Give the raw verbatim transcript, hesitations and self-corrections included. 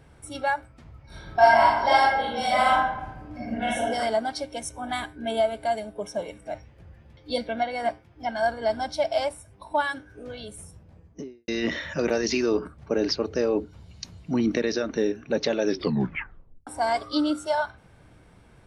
Para la primera, el primer sorteo de la noche, que es una media beca de un curso virtual. Y el primer ganador de la noche es Juan Ruiz. Eh, agradecido por el sorteo, muy interesante la charla de esta noche. Vamos a dar inicio